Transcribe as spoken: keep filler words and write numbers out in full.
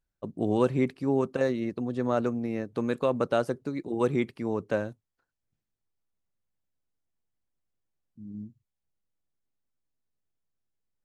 अब over heat क्यों होता है ये तो मुझे मालूम नहीं है, तो मेरे को आप बता सकते हो कि ओवर हीट क्यों होता है? हम्म।